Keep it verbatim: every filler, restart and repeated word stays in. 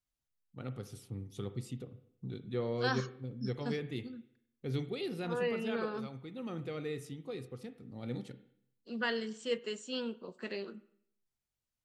Bueno, pues es un solo quizito. Yo, yo, yo, Ah, yo confío en ti. Es un quiz, o sea, no es un ay, parcial. O sea, no. un quiz normalmente vale cinco o diez por ciento, no vale mucho. Vale siete cinco creo.